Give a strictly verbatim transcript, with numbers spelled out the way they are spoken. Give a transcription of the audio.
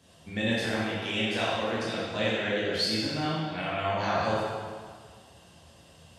minutes or how many games Al Horford's going to play in the regular season, though. I don't know how healthy